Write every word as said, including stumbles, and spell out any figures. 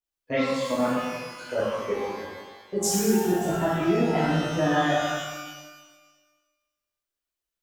Thanks for clarification. It's really good to have you, and uh,